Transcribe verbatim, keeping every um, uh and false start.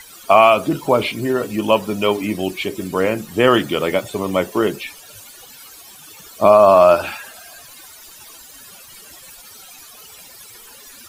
Uh, good question here. You love the No Evil chicken brand. Very good. I got some in my fridge. Uh,